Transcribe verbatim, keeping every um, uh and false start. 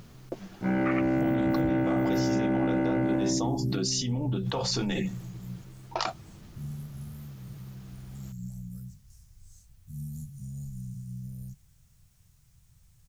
On ne connaît pas précisément la date de naissance de Simon de Torcenay.